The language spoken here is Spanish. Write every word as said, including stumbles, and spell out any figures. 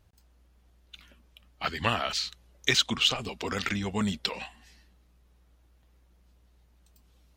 Además, es cruzado por el río Bonito.